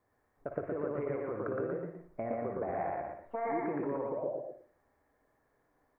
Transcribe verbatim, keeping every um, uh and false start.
a facilitator for good and for bad. You can grow both.